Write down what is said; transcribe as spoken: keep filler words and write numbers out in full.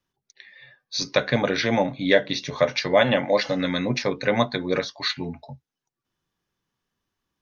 З таким режимом і якістю харчування можна неминуче отримати виразку шлунку.